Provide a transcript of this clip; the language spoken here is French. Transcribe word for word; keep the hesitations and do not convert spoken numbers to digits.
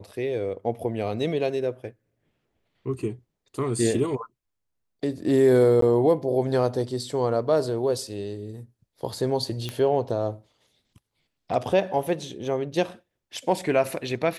rentrée euh, en première année, mais l'année d'après. Ok. Putain, stylé, Et, en vrai. et, et, euh, ouais, pour revenir à ta question à la base, ouais, c'est forcément c'est différent. t'as- Après, en fait, j- j'ai envie de dire, je pense que la fa- j'ai pas fait